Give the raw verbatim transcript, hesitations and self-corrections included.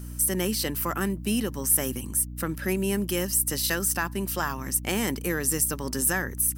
Destination for unbeatable savings, from premium gifts to show-stopping flowers and irresistible desserts.